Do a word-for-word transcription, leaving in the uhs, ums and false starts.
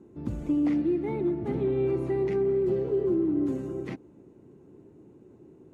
तेरे दर पर सनम